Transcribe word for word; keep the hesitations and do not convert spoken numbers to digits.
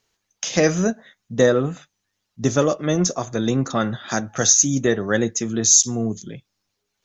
Kev Delve development of the Lincoln had proceeded relatively smoothly.